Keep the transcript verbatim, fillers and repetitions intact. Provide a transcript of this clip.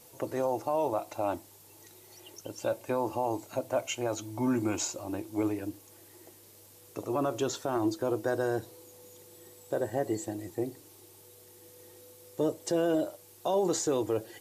but the old hall that time. Except the old hall actually has Gulmus on it, William. But the one I've just found's got a better, better head, if anything. But uh, all the silver,